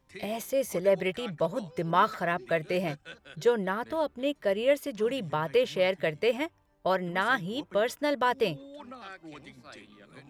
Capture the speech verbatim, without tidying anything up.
ऐसे सेलिब्रिटी बहुत दिमाग खराब करते हैं जो ना तो अपने करियर से जुड़ी बातें शेयर करते हैं और ना ही पर्सनल बातें।